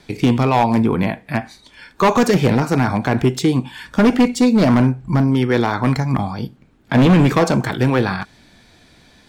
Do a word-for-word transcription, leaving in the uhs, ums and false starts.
อีกทีมพะลองกันอยู่เนี่ยนะก็ก็จะเห็นลักษณะของการ pitching คราวนี้ pitching เนี่ยมันมันมีเวลาค่อนข้างน้อยอันนี้มันมีข้อจำกัดเรื่องเวลา